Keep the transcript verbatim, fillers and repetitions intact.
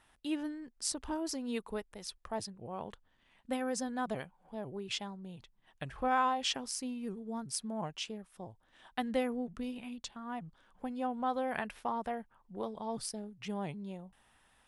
Even supposing you quit this present world, there is another where we shall meet, and where I shall see you once more cheerful, and there will be a time when your mother and father will also join you.